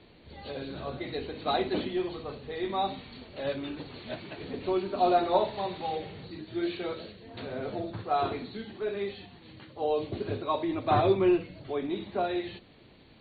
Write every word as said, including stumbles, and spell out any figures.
Es gibt jetzt eine zweite Schier über das Thema. Ähm, jetzt solltet alle nachmachen, wo inzwischen äh, ungefähr in Zypern ist, und äh, der Rabbiner Baumel, der in Nizza ist.